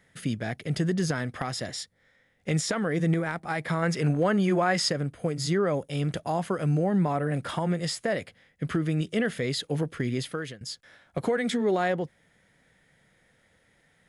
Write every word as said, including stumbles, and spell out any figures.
feedback into the design process. In summary, the new app icons in One U I seven point oh aim to offer a more modern and calming aesthetic, improving the interface over previous versions. According to reliable